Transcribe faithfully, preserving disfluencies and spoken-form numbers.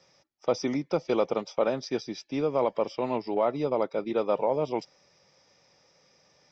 Facilita fer la transferència assistida de la persona usuària de la cadira de rodes als